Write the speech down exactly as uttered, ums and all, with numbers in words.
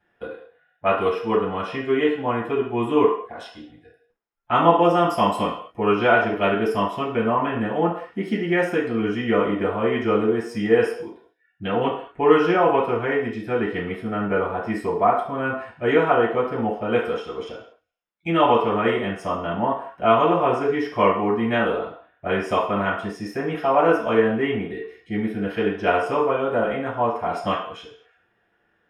و داشبورد ماشین رو یک مانیتور بزرگ تشکیل میده. اما بازم سامسونگ، پروژه عجیب غریب سامسونگ به نام نئون یکی دیگه از تکنولوژی یا ایده های جالب سی اس بود. نئون پروژه آواتارهای دیجیتالی که میتونن به راحتی صحبت کنن و یا حرکات مختلف داشته باشن. این آواتارهای انسان نما در حال حاضر هیچ کاربردی ندارن، ولی ساختن همچین سیستمی خبر از آینده‌ای میده که میتونه خیلی جذاب و یا در این حال ترسناک باشه.